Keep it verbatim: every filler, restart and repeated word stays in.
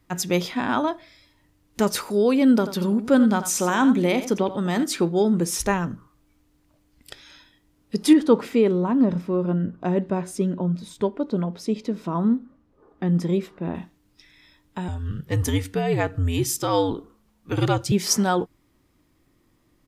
gaat weghalen, dat gooien, dat roepen, dat slaan blijft op dat moment gewoon bestaan. Het duurt ook veel langer voor een uitbarsting om te stoppen ten opzichte van een driftbui. Um, een driftbui gaat meestal relatief snel